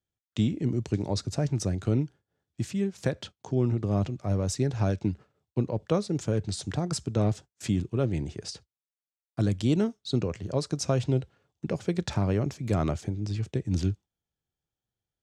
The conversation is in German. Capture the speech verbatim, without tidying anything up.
die im Übrigen ausgezeichnet sein können, wie viel Fett, Kohlenhydrat und Eiweiß sie enthalten und ob das im Verhältnis zum Tagesbedarf viel oder wenig ist. Allergene sind deutlich ausgezeichnet und auch Vegetarier und Veganer finden sich auf der Insel.